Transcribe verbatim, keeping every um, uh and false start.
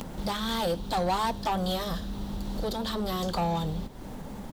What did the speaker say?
ได้แต่ว่าตอนเนี้ยกูต้องทำงานก่อน